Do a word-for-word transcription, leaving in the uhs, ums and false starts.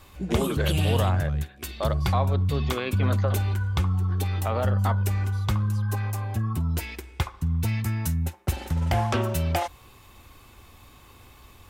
भूल गए हो रहा है। और अब तो जो है कि मतलब अगर आप